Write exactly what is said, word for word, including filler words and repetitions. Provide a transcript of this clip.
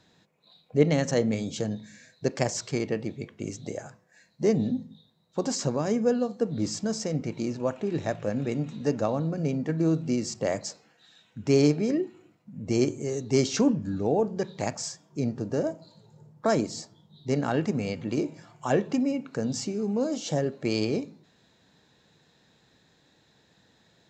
Then, as I mentioned, the cascaded effect is there. Then, for the survival of the business entities, what will happen when the government introduce these tax? They will, they, uh, they should load the tax into the price. Then ultimately, ultimate consumer shall pay